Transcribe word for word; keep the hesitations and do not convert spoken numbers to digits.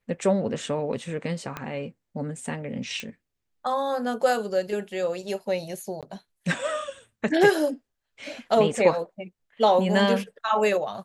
那中午的时候，我就是跟小孩我们三个人吃。哦，那怪不得就只有一荤一素呢。没 OK 错。OK，老公就是你呢？大胃王。